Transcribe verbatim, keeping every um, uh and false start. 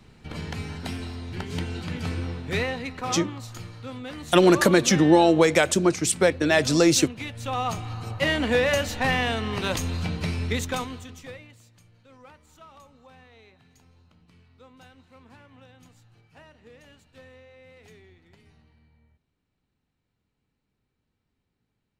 You, I don't want to come at you the wrong way. Got too much respect and adulation. In his hand, he's come to chase the rats away. The man from Hamlin's had his day.